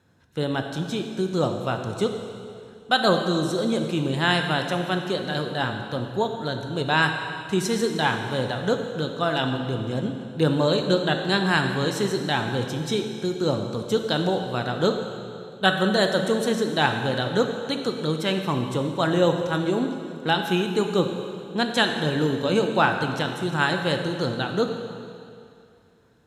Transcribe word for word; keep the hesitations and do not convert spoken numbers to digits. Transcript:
Về mặt chính trị, tư tưởng và tổ chức, bắt đầu từ giữa nhiệm kỳ mười hai và trong văn kiện Đại hội Đảng toàn quốc lần thứ mười ba thì xây dựng Đảng về đạo đức được coi là một điểm nhấn, điểm mới được đặt ngang hàng với xây dựng Đảng về chính trị, tư tưởng, tổ chức cán bộ và đạo đức. Đặt vấn đề tập trung xây dựng Đảng về đạo đức, tích cực đấu tranh phòng chống quan liêu, tham nhũng, lãng phí, tiêu cực, ngăn chặn đẩy lùi có hiệu quả tình trạng suy thoái về tư tưởng đạo đức,